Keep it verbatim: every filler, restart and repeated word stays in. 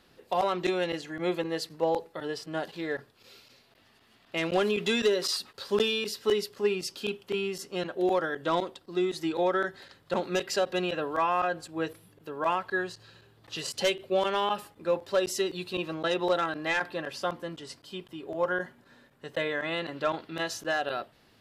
all I'm doing is removing this bolt or this nut here. And when you do this, please, please, please keep these in order. Don't lose the order. Don't mix up any of the rods with the rockers. Just take one off, go place it. You can even label it on a napkin or something. Just keep the order that they are in and don't mess that up.